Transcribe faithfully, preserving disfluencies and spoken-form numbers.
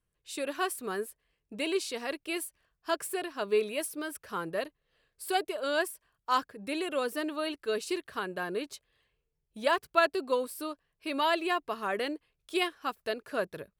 شُراہَس منٛز دِلہِ شَہَر کِس ہکسر حویلی یَس منٛز خانٛدر، سۄ تہِ ٲس اکھ دِلہِ روزن وٲلۍ کٲشِر خانٛدانٕچ یَتھ پتہٕ گوٚو سُہ ہمالیہ پہاڑن کینٛہہ ہفتن خٲطرٕ۔